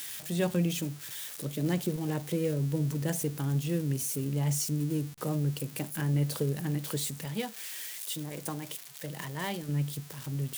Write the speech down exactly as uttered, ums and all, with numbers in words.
plusieurs religions. Donc, il y en a qui vont l'appeler, euh, bon, Bouddha, c'est pas un dieu, mais c'est, il est assimilé comme quelqu'un, un être, un être supérieur. Tu en as qui l'appellent Allah, il y en a qui parlent du